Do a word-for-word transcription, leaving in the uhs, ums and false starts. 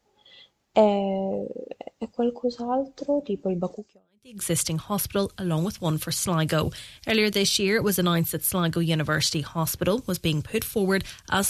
E, e qualcos'altro, tipo il Bakuchion. The existing hospital, along with one for Sligo. Earlier this year, it was announced that Sligo University Hospital was being put forward as